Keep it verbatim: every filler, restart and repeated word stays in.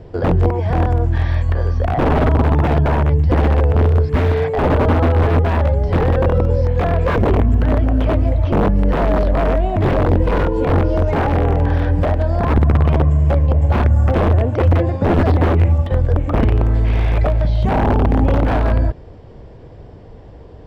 living hell, 'cause everybody tells, everybody tells. But can you keep this way? Better lock it in your pocket, taking the next to the grave in the show.